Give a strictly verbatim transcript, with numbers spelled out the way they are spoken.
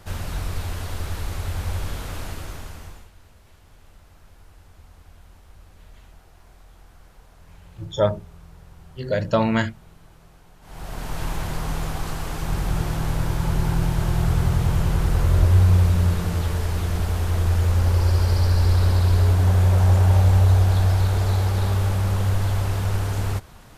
अच्छा, ये करता हूँ मैं।